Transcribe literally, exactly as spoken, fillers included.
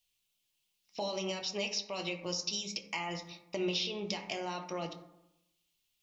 Falling Up's next project was teased as the Mission Daela project.